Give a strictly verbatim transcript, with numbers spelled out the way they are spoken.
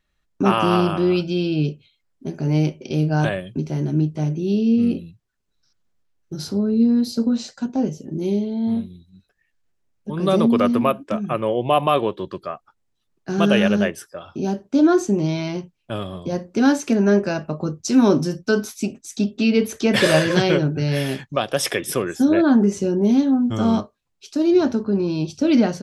まあ、あ ディーブイディー、なんかね、映あ、は画い。みたいな見たり、うん。そういう過ごし方ですよね。うん。だから女の子だとま全然、うた、あん。の、おままごととか、まだやらなああ、いですか？やってますね。うん。やってますけど、なんかやっぱこっちもずっとつき、つきっきりで付き合ってられないので、まあ確かにそうですね。そうなんですよね、本うん。当。一人目は特に一人で遊